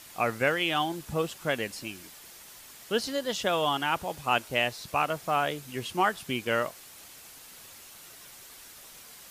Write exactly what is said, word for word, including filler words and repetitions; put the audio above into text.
our very own post-credit scene. Listen to the show on Apple Podcasts, Spotify, your smart speaker,